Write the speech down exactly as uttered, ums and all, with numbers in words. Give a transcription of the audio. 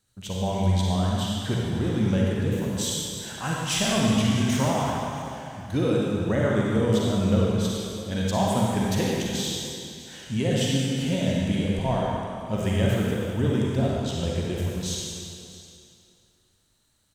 along these lines could really make a difference. I challenge you to try. Good rarely goes unnoticed, and it's often contagious. Yes, you can be a part of the effort that really does make a difference.